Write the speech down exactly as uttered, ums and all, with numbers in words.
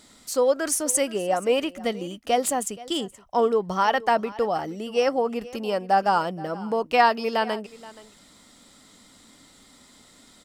ಸೋದರ್ ಸೊಸೆಗೆ ಅಮೆರಿಕದಲ್ಲಿ ಕೆಲ್ಸ ಸಿಕ್ಕಿ ಅವ್ಳು ಭಾರತ ಬಿಟ್ಟು ಅಲ್ಲಿಗೇ ಹೋಗಿರ್ತೀನಿ ಅಂದಾಗ ನಂಬೋಕೆ ಆಗ್ಲಿಲ್ಲ ನಂಗೆ.